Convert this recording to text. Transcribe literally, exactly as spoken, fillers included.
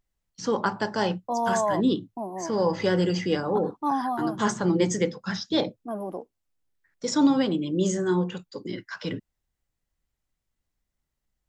そう、あったかいパスタに、そう、フィアデルフィアを、あの、パスタの熱で溶かして、なるほど。で、その上にね、水菜をちょっとね、かける。